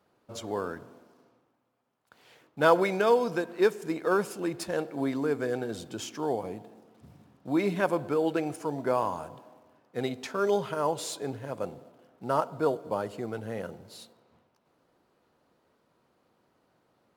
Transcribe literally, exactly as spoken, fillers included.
God's word. Now we know that if the earthly tent we live in is destroyed, we have a building from God, an eternal house in heaven, not built by human hands.